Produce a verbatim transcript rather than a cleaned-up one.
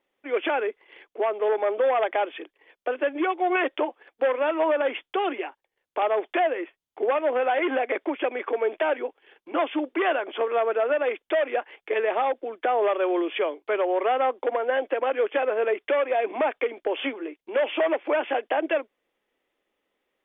Chávez cuando lo mandó a la cárcel. Pretendió con esto borrarlo de la historia. Para ustedes, cubanos de la isla que escuchan mis comentarios, no supieran sobre la verdadera historia que les ha ocultado la revolución. Pero borrar al comandante Mario Chávez de la historia es más que imposible. No solo fue asaltante